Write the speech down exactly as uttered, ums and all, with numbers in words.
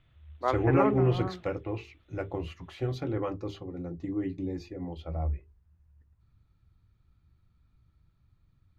Según algunos Barcelona. expertos, la construcción se levanta sobre la antigua iglesia mozárabe.